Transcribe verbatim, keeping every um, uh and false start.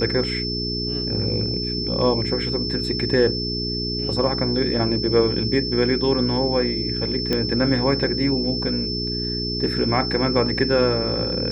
تذكرش. مم. اه آه، ما تشوفش تمسك كتاب. مم. فصراحة كان ليه- يعني بيبقى البيت بيبقى ليه دور ان هو يخليك ت- تنمي هوايتك دي، وممكن تفرق معاك كمان بعد كده